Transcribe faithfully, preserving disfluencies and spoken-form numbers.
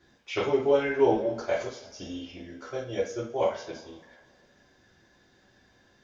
指挥官若无凯夫斯基与科涅斯波尔斯基